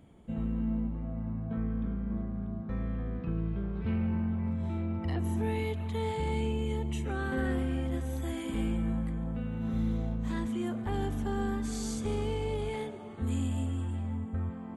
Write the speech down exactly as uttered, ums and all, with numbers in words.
Every day you try to think, have you ever seen me?